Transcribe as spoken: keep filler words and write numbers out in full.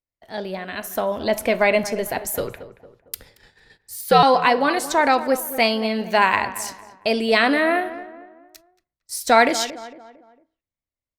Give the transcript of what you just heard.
Eliana. So let's get right into this episode. So I want to start off with saying that Eliana started